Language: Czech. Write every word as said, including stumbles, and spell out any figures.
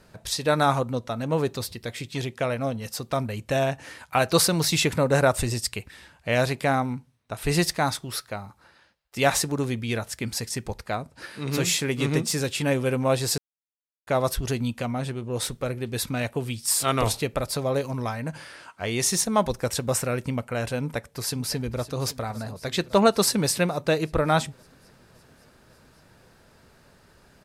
přidaná hodnota nemovitosti, tak všichni říkali, no něco tam dejte, ale to se musí všechno odehrát fyzicky. A já říkám, ta fyzická schůzka, já si budu vybírat, s kým se chci potkat, mm-hmm. což lidi mm-hmm. teď si začínají uvědomovat, že se potkávat s úředníkama, že by bylo super, kdyby jsme jako víc ano. prostě pracovali online. A jestli se mám potkat třeba s realitním makléřem, tak to si musím vybrat toho správného. Takže tohle to si myslím, a to je i pro náš